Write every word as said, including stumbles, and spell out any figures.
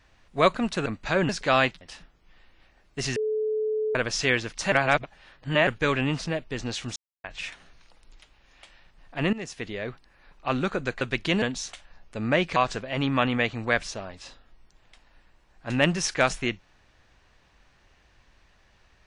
Welcome to the Components Guide. This is out of a series of ten how to build an internet business from scratch. And in this video, I'll look at the, the beginners, the make part of any money-making website, and then discuss the